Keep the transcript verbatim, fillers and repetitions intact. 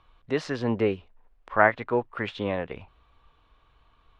This is indeed practical Christianity.